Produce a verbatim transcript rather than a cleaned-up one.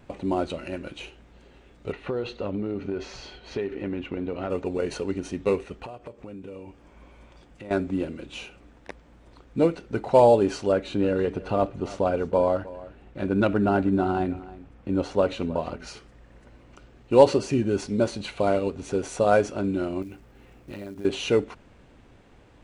optimize our image. But first I'll move this Save Image window out of the way so we can see both the pop-up window and the image. Note the quality selection area at the top of the slider bar and the number ninety-nine in the selection box. You'll also see this message file that says size unknown and this show